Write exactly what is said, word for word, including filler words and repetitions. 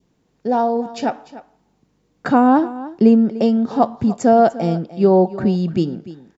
Lau Chiap Khai Lim Eng Hock Peter and Yeo Hwee Bin